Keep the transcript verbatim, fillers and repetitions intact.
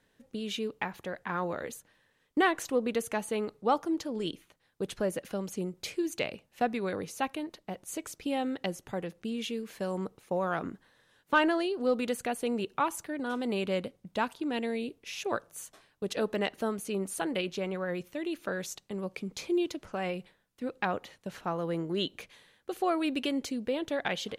Bijou After Hours. Next, we'll be discussing Welcome to Leith, which plays at Film Scene Tuesday, February second at six p.m. as part of Bijou Film Forum. Finally, we'll be discussing the Oscar-nominated documentary Shorts, which open at Film Scene Sunday, January thirty-first, and will continue to play throughout the following week. Before we begin to banter, I should